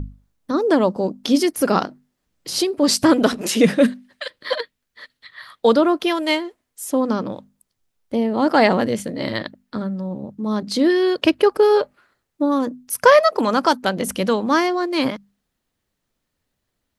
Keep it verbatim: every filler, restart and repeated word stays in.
なんだろう、こう、技術が進歩したんだっていう驚きをね、そうなの。で、我が家はですね、あの、まあ、じゅう、結局、まあ、使えなくもなかったんですけど、前はね、